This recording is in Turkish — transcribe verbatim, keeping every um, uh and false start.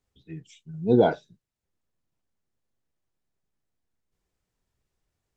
diye düşünüyorum. Ne dersin?